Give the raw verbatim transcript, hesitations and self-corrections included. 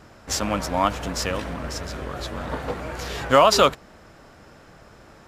Someone's launched and sailed one that says it works well. There are also